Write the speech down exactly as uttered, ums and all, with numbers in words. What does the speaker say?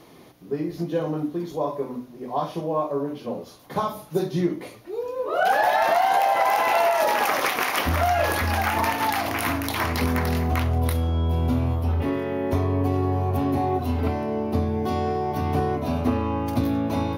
Ladies and gentlemen, please welcome the Oshawa Originals, Cuff the Duke.